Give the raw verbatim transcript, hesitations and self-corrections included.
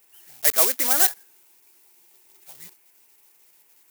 Kawit di mana?